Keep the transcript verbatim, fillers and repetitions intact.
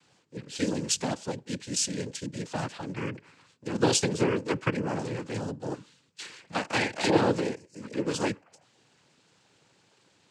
healing stuff like B P C and T B five hundred. You know, those things are they're pretty readily available. I, I, I know that it was like